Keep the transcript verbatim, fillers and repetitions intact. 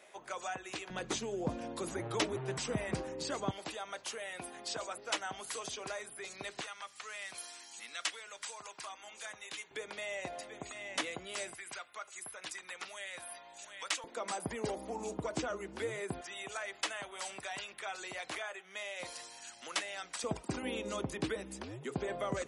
Wali immature, cause they go with the trend. Shower mufia my trends, shower sana mu socializing, nefia my friends. Ninabuelo kolo pa monga nilibe med. Nyenyezi za Pakistan jine mwezi. Wachoka maziro fulu kwa tari base. D-life nae we unga inka le ya gari med. Mune I'm top three, no debate. Your favorite